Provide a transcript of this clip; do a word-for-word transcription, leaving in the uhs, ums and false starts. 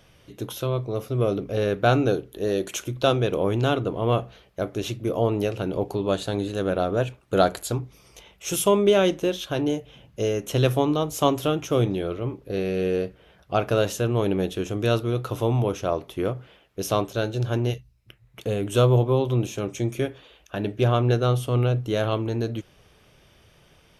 İşte kusura bakma lafını böldüm. Ee, ben de e, küçüklükten beri oynardım ama yaklaşık bir on yıl hani okul başlangıcıyla beraber bıraktım. Şu son bir aydır hani e, telefondan satranç oynuyorum. E, arkadaşlarımla oynamaya çalışıyorum. Biraz böyle kafamı boşaltıyor. Ve satrancın hani e, güzel bir hobi olduğunu düşünüyorum. Çünkü hani bir hamleden sonra diğer hamlene